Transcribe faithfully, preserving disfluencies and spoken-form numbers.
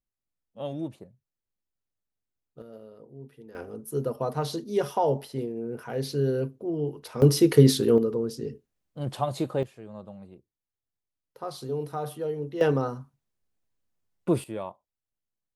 嗯，物品。呃，物品两个字的话，它是易耗品还是固长期可以使用的东西？嗯，长期可以使用的东西。它使用它需要用电吗？不需要。